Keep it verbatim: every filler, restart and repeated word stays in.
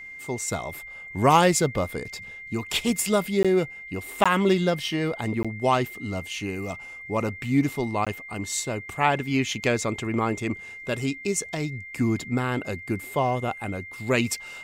self, rise above it. Your kids love you, your family loves you, and your wife loves you. What a beautiful life. I'm so proud of you. She goes on to remind him that he is a good man, a good father, and a great